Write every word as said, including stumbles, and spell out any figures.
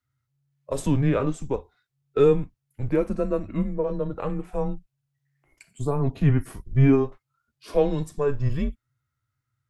Ach so, nee, alles super. Ähm, und der hatte dann, dann irgendwann damit angefangen zu sagen, okay, wir, wir schauen uns mal die Links